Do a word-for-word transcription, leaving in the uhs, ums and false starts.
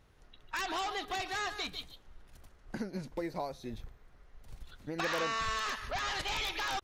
I'm holding this place hostage! This place hostage. Ah!